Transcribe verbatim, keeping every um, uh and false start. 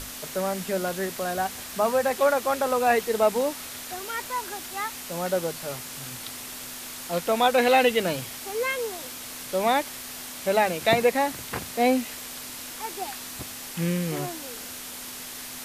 बर्तमान झील लाइब्रेरी पढ़ाला बाबू एटा कोन कोनटा लगा है बाबू टमाटो गछ टमाटो गछ और टमाटो हेलानी कि नहीं हेलानी टमाट हेलानी काई देखा काई अजे हम्म